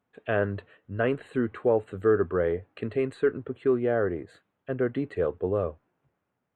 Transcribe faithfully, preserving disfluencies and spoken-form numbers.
and ninth through twelfth vertebrae contain certain peculiarities, and are detailed below.